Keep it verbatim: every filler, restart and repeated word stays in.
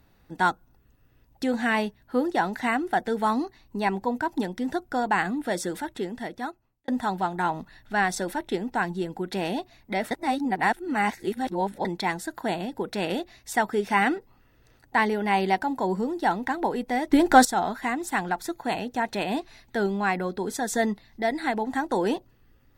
tật. Chương hai, hướng dẫn khám và tư vấn nhằm cung cấp những kiến thức cơ bản về sự phát triển thể chất, tinh thần vận động và sự phát triển toàn diện của trẻ để phát thấy đã mà tình trạng sức khỏe của trẻ sau khi khám. Tài liệu này là công cụ hướng dẫn cán bộ y tế tuyến cơ sở khám sàng lọc sức khỏe cho trẻ từ ngoài độ tuổi sơ sinh đến hai mươi bốn tháng tuổi.